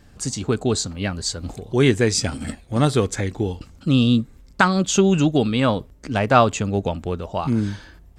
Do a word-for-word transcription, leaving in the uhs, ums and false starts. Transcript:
自己会过什么样的生活。我也在想、欸、我那时候有猜过，你当初如果没有来到全国广播的话、嗯、